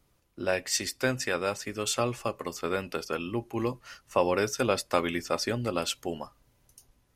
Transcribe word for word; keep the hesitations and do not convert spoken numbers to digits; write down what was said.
La existencia de ácidos alfa procedentes del lúpulo favorece la estabilización de la espuma.